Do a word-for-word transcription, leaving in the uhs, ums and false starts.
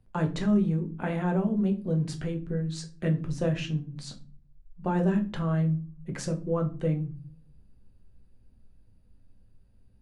I tell you, I had all Maitland's papers and possessions by that time, except one thing.